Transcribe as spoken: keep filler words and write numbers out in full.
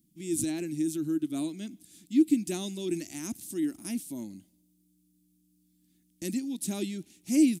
is at in his or her development, you can download an app for your iPhone. And it will tell you, hey,